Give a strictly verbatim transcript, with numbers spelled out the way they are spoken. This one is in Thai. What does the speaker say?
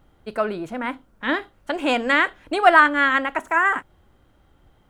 ที่เกาหลีใช่ไหมอ่ะฉันเห็นนะนี่เวลางานนะกัสก้า